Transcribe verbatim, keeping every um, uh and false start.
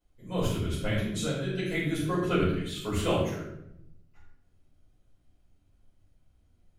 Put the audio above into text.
Most of his paintings indicate his proclivities for sculpture.